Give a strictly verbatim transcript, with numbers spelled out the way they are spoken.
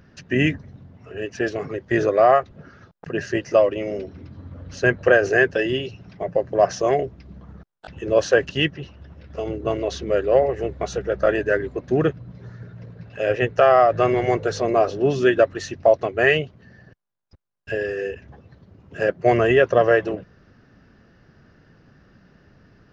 Pico, a gente fez uma limpeza lá, o prefeito Laurinho sempre presente aí com a população e nossa equipe, estamos dando nosso melhor junto com a Secretaria de Agricultura. É, a gente está dando uma manutenção nas luzes aí da principal também, é, repondo aí através do